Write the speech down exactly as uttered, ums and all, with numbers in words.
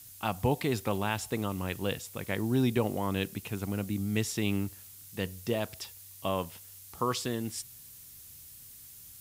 uh, bokeh is the last thing on my list. Like, I really don't want it because I'm going to be missing the depth of persons.